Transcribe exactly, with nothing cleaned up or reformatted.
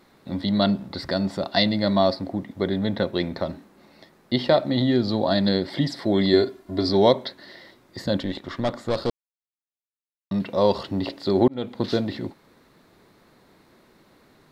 und wie man das Ganze einigermaßen gut über den Winter bringen kann. Ich habe mir hier so eine Fließfolie besorgt, ist natürlich Geschmackssache und auch nicht so hundertprozentig